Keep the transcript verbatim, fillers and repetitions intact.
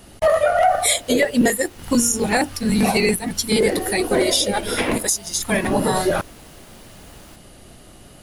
Iyo imaze kuzura tuyohereza mu kirere tukayikoresha twifashishije ikoranabuhanga.